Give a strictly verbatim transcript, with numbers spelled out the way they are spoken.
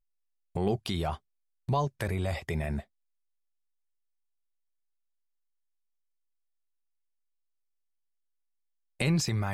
Lukija Valtteri Lehtinen. Ensimmäinen